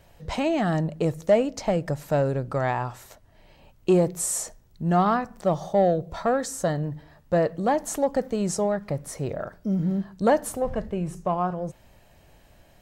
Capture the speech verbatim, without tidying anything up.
Pan, if they take a photograph, it's not the whole person, but let's look at these orchids here. Mm-hmm. Let's look at these bottles.